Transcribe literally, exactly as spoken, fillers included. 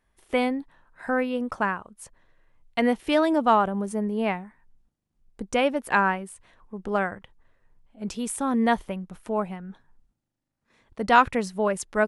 thin, hurrying clouds, and the feeling of autumn was in the air. But David's eyes were blurred, and he saw nothing before him. The doctor's voice broke